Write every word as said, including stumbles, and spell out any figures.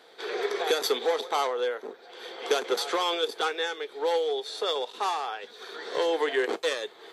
Got some horsepower there. Got the strongest dynamic roll so high over your head.